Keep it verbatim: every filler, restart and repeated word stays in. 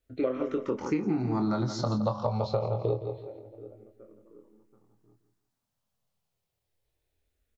مرحلة التضخيم ولا لسه بتضخم مثلا أو كده؟